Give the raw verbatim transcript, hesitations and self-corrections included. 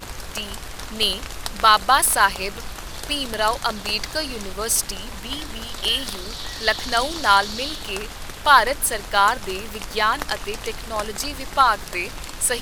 ਦੀ ਨੇ ਬਾਬਾ ਸਾਹਿਬ Bhimrao Ambedkar university B B A you, Lucknow ਨਾਲ ਮਿਲ ਕੇ ਭਾਰਤ ਸਰਕਾਰ ਦੇ ਵਿਗਿਆਨ ਅਤੇ ਟੈਕਨੋਲੋਜੀ ਵਿਭਾਗ ਦੇ